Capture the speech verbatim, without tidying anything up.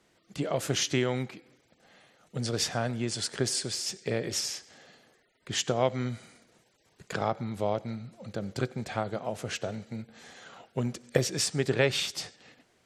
die Auferstehung unseres Herrn Jesus Christus. Er ist gestorben, begraben worden und am dritten Tage auferstanden. Und es ist mit Recht